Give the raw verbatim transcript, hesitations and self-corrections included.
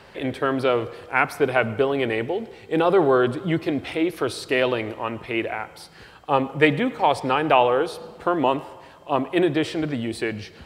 in terms of apps that have billing enabled. In other words, you can pay for scaling on paid apps. Um, they do cost nine dollars per month um, in addition to the usage.